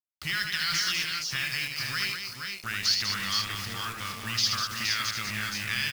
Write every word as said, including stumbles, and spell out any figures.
Pierre Gasly had a great, great race going on before the restart fiasco near the end.